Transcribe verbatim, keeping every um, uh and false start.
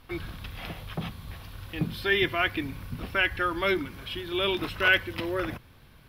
and see if I can affect her movement. She's a little distracted by where the